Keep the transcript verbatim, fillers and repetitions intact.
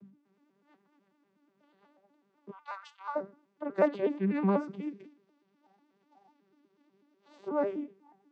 Прокачай себе мозги свои.